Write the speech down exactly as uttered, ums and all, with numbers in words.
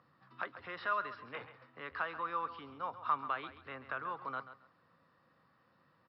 はい、弊社はですね、介護用品の販売、レンタルを行って